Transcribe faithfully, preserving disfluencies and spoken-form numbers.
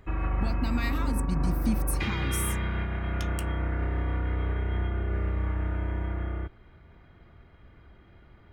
but na my house be the fifth house.